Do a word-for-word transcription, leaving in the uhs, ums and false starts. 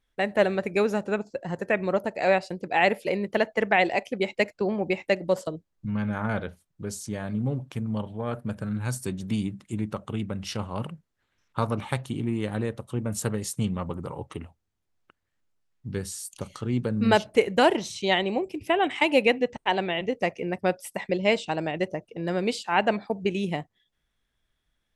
لا انت لما تتجوز هتتعب هتتعب مراتك قوي عشان تبقى عارف، لان تلات ارباع الاكل بيحتاج توم وبيحتاج بصل. ما أنا عارف، بس يعني ممكن مرات مثلا هسه جديد إلي تقريبا شهر، هذا الحكي إلي عليه تقريبا سبع سنين ما بقدر أكله، بس تقريبا ما مش. بتقدرش يعني، ممكن فعلا حاجة جدت على معدتك انك ما بتستحملهاش على معدتك، انما مش عدم حب ليها.